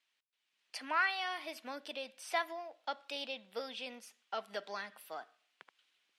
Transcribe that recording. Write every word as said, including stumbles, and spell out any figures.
Tamiya has marketed several updated versions of the Blackfoot.